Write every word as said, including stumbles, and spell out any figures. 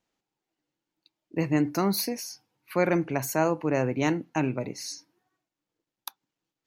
Desde entonces, fue reemplazado por Adrián Álvarez.